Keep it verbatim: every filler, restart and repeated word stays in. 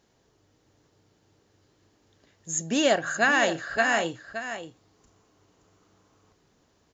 сбер хай хай хай